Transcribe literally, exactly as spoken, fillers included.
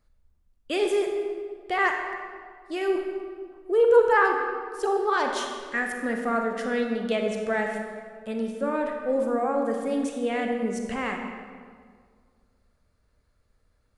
Is it that you weep about so much? Asked my father, trying to get his breath, and he thought over all the things he had in his pack.